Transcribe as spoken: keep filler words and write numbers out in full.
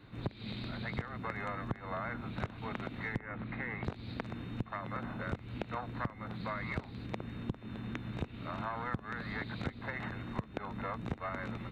I think everybody ought to realize that this was a J F K promise and no promise by you. Uh, however, the expectations were built up by the